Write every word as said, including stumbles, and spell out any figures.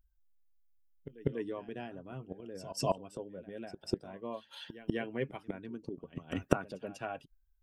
ก็เลยยอมไม่ได้แหละมั้งผมก็เลยสอบมาทรงแบบนี้แหละสุดท้ายก็ยังไม่ผลักดันให้มันถูกกฎหมายต่างจากกัญชาที่